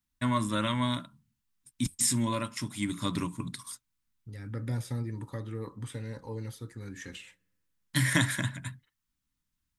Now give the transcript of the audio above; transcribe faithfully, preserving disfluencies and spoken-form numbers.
Yapamazlar ama isim olarak çok iyi bir kadro kurduk. Yani ben, ben sana diyeyim bu kadro bu sene oynasa küme düşer.